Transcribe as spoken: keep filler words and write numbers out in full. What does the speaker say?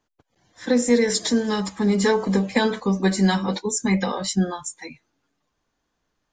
Fryzjer jest czynny od poniedziałku do piątku w godzinach od ósmej do osiemnastej.